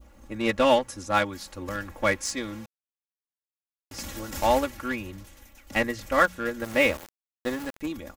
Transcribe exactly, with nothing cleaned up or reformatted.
In the adult, as I was to learn quite soon, is to an olive green and is darker in the male than in the female.